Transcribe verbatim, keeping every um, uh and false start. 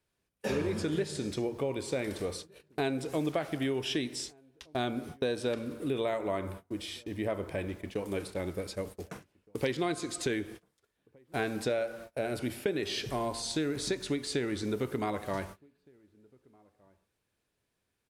We need to listen to what God is saying to us. And on the back of your sheets, um, there's um, a little outline, which if you have a pen, you could jot notes down if that's helpful. Page nine sixty-two. And uh, as we finish our seri- six-week series in the book of Malachi,